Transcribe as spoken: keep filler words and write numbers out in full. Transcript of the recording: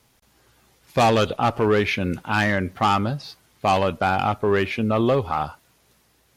Followed Operation Iron Promise, followed by Operation Aloha.